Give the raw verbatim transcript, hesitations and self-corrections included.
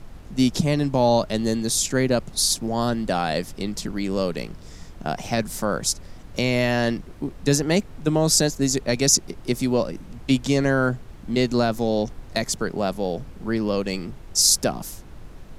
the cannonball and then the straight-up swan dive into reloading uh, head first. And does it make the most sense? These, I guess, if you will, beginner, mid-level, expert level reloading stuff.